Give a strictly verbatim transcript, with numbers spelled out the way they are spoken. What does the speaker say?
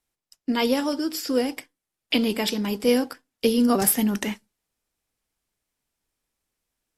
Nahiago dut zuek, ene ikasle maiteok, egingo bazenute.